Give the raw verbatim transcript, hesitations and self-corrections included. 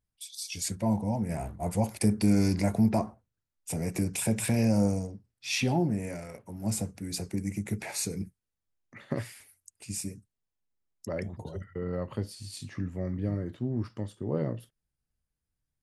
Je sais pas encore, mais à, à voir peut-être euh, de la compta. Ça va être très très euh, chiant, mais euh, au moins ça peut ça peut aider quelques personnes. Qui sait? Bah Donc écoute, ouais. euh, après, si, si tu le vends bien et tout, je pense que ouais, hein,